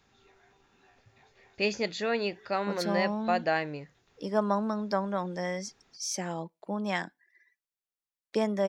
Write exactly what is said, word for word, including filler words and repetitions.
песня Johnny Come Ne Padami。一个懵懵懂懂的小姑娘变得